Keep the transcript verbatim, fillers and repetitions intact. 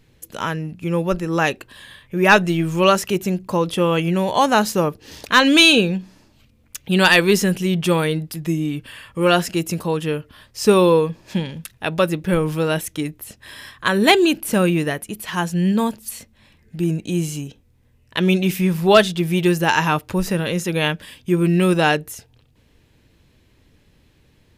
and you know what they like. We have the roller skating culture, you know, all that stuff. And me, you know, I recently joined the roller skating culture. So hmm, I bought a pair of roller skates. And let me tell you that it has not been easy. I mean, if you've watched the videos that I have posted on Instagram, you will know that